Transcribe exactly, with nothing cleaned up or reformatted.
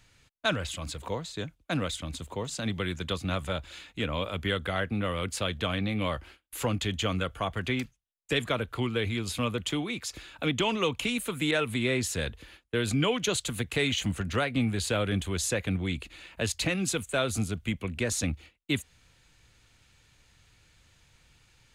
And restaurants, of course, yeah. And restaurants, of course. Anybody that doesn't have a, you know, a beer garden or outside dining or frontage on their property, they've got to cool their heels for another two weeks. I mean, Donal O'Keefe of the L V A said, there is no justification for dragging this out into a second week, as tens of thousands of people guessing if